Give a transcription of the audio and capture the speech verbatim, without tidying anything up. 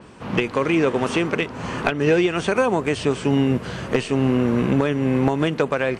De corrido, como siempre, al mediodía nos cerramos, que eso es un, es un buen momento para el